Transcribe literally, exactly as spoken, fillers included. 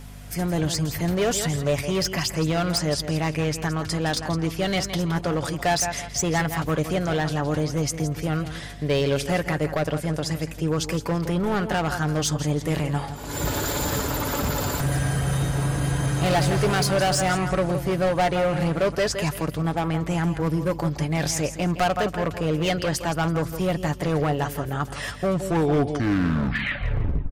De los incendios en Begís, Castellón, se espera que esta noche las condiciones climatológicas sigan favoreciendo las labores de extinción de los cerca de cuatrocientos efectivos que continúan trabajando sobre el terreno. En las últimas horas se han producido varios rebrotes que afortunadamente han podido contenerse, en parte porque el viento está dando cierta tregua en la zona. Un fuego que